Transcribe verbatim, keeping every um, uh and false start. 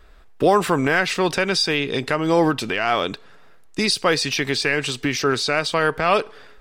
Born from Nashville, Tennessee, and coming over to the island, these spicy chicken sandwiches will be sure to satisfy your palate